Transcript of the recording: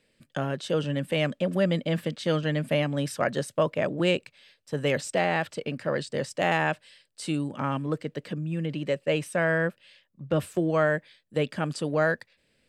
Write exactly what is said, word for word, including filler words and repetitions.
uh, children and family, and women, infant, children, and families. So I just spoke at W I C to their staff to encourage their staff to um, look at the community that they serve before they come to work.